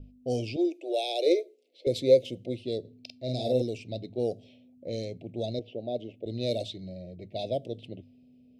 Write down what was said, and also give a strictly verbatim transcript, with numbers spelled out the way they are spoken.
ο Ζουλ του Άρη, θέση έξι που είχε ένα ρόλο σημαντικό ε, που του ανέφερε ο Μάτζιος Πρεμιέρας είναι δεκάδα, πρώτη συμμετοχή